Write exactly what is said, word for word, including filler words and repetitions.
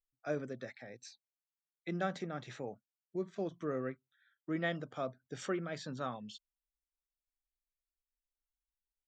over the decades. In nineteen ninety-four, Woodforth Brewery renamed the pub the Freemasons Arms.